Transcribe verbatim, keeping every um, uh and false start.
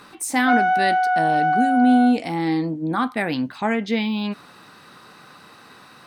It sounded a bit uh, gloomy and not very encouraging.